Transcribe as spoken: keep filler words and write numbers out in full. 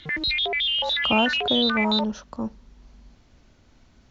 сказка иванушка